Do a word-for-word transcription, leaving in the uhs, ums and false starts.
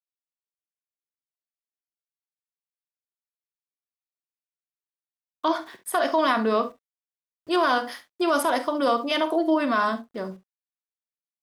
Ơ, sao lại không làm được? Nhưng mà nhưng mà sao lại không được? Nghe nó cũng vui mà, kiểu